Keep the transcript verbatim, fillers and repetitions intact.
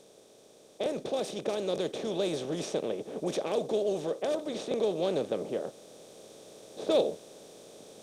And plus, he got another two lays recently, which I'll go over every single one of them here. So,